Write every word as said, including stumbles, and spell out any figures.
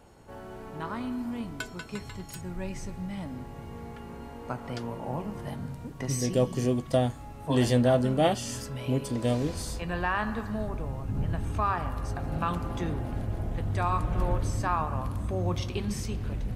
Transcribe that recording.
Nine rings were gifted to the race of men, but they were all of them deceived. Legal que o jogo tá legendado embaixo. Muito legal isso. In the land of Mordor, in the fires of Mount Doom, the Dark Lord Sauron forged in secret